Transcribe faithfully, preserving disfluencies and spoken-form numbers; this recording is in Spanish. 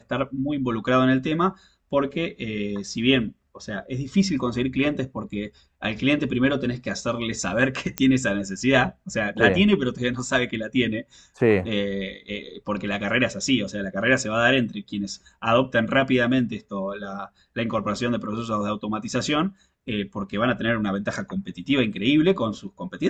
estar muy involucrado en el tema, porque eh, si bien, o sea, es difícil conseguir clientes porque al cliente primero tenés que hacerle saber que tiene esa necesidad, o sea, la Sí, tiene pero todavía no sabe que la tiene, sí, eh, eh, porque la carrera es así, o sea, la carrera se va a dar entre quienes adoptan rápidamente esto, la, la incorporación de procesos de automatización, eh, porque van a tener una ventaja competitiva increíble con sus competidores.